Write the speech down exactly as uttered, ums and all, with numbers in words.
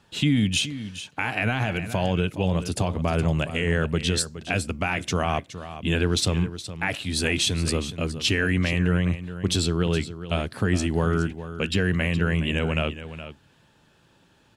Huge, huge, I, and I haven't and followed I haven't it well enough to talk about it on the air, but just as the backdrop, you know, there were some, there were some accusations, accusations of, of gerrymandering, gerrymandering, which is a really, is a really uh, crazy, uh, word, crazy word, but gerrgerrymandering, you know, when a, you know, when a